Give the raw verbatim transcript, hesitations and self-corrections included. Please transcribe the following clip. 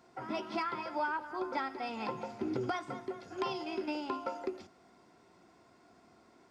ये क्या है वो आप खूब जानते हैं, बस मिलने